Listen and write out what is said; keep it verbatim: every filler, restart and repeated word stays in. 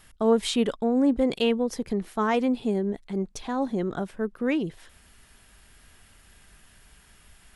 Oh, if she'd only been able to confide in him and tell him of her grief.